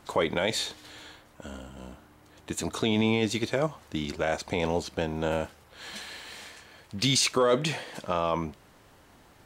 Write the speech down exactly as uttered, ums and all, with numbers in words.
quite nice. Uh, did some cleaning, as you can tell. The last panel's been uh, de-scrubbed. Um,